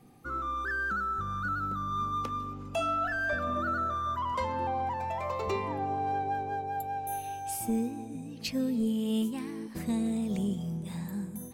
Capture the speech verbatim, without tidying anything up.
四处野鸭和林